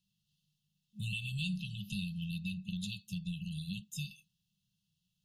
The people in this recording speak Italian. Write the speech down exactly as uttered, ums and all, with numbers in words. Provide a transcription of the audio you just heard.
Un elemento notevole del progetto di Wright